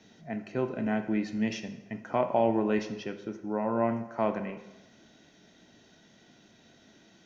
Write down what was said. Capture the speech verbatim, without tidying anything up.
and killed Anagui's mission and cut all relationships with Rouron Cogonate.